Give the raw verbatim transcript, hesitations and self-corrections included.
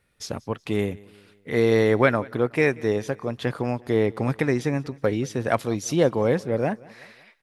sea, porque, eh, bueno, creo que de esa concha es como que, ¿cómo es que le dicen en tu país? Es afrodisíaco, ¿es, verdad?